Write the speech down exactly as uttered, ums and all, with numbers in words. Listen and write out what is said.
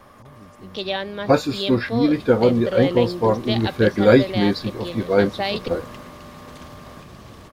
que llevan más Was ist so schwierig daran, die Einkommensfragen ungefähr gleichmäßig auf die Reihen zu verteilen?